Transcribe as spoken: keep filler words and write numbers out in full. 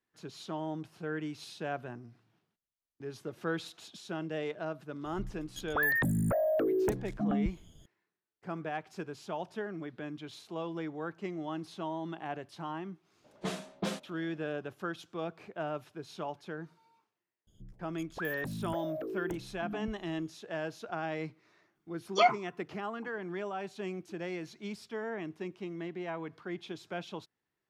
to Psalm thirty-seven. It is the first Sunday of the month, and so we typically come back to the Psalter, and we've been just slowly working one psalm at a time through the, the first book of the Psalter, coming to Psalm thirty-seven. And as I was looking at the calendar and realizing today is Easter and thinking maybe I would preach a special